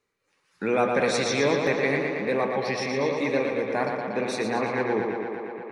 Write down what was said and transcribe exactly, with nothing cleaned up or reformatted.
La precisió depèn de la posició i del retard del senyal rebut.